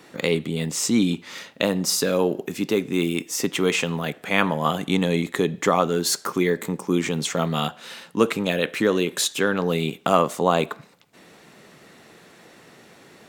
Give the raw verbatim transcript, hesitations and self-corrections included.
A, B, and C. And so if you take the situation like Pamela, you know, you could draw those clear conclusions from uh, looking at it purely externally of like,